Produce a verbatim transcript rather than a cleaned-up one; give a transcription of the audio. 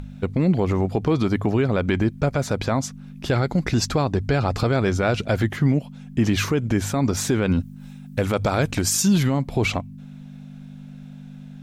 Répondre, je vous propose de découvrir la B D Papa Sapiens, qui raconte l'histoire des pères à travers les âges avec humour et les chouettes dessins de Sévanie. Elle va paraître le six juin prochain.